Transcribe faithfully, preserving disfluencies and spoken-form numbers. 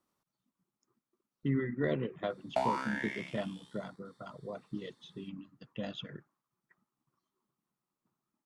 He regretted having spoken to the camel driver about what he had seen in the desert.